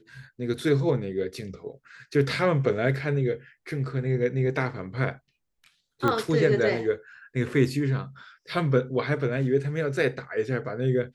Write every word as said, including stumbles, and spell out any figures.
那个最后那个镜头，就是他们本来看那个政客那个那个大反派，就出现在那个、哦、对对对那个废墟上，他们本我还本来以为他们要再打一下，把那个